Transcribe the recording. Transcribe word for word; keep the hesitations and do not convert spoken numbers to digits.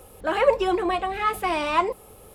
เราให้มันยืมทำไมตั้งห้าแสน